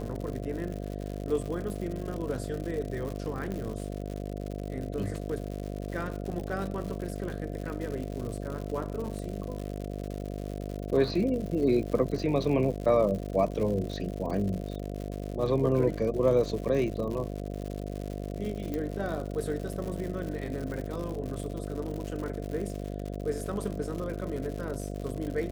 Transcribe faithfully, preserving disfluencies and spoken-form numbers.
¿no? Porque tienen, los buenos tienen una duración de, de ocho años. Entonces, pues, cada, como cada cuánto crees que la gente cambia vehículos, ¿cada cuatro o cinco? Pues sí, creo que sí, más o menos cada cuatro o cinco años. Más o menos okay. Lo que dura de su crédito, ¿no? Y, y ahorita, pues ahorita estamos viendo en, en el mercado, nosotros que andamos mucho en Marketplace, pues estamos empezando a ver camionetas dos mil veinte,